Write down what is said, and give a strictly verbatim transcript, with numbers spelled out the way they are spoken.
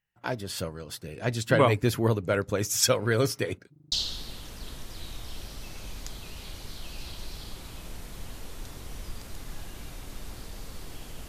I just sell real estate. I just try well, to make this world a better place to sell real estate.